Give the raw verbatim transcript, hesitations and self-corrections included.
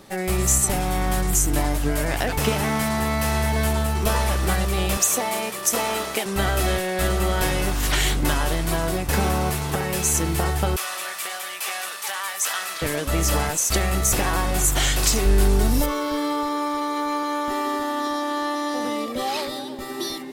Reasons never again. I won't let my namesake take another life. Not another cold place in Buffalo where Billy Goat dies under these western skies. Tonight